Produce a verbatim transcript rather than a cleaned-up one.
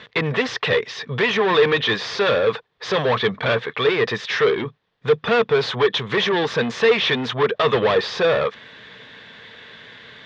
In this case, visual images serve, somewhat imperfectly it is true, the purpose which visual sensations would otherwise serve.